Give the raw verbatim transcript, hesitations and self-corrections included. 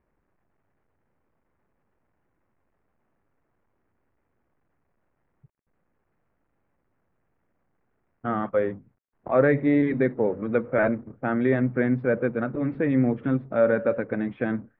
हाँ भाई। और है कि देखो मतलब फैन फैमिली एंड फ्रेंड्स रहते थे ना, तो उनसे इमोशनल रहता था कनेक्शन।